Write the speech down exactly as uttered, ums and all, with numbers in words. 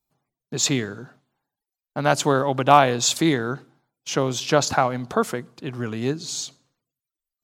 is here. And that's where Obadiah's fear shows just how imperfect it really is.